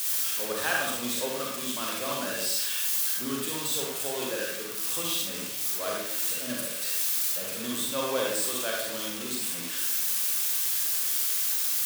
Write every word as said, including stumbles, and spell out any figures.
But what happens when we open up Cruz Mana Gomez, we were doing so poorly that it would push me, right, to innovate. Like, and there was no way, this goes back to when you were losing to me.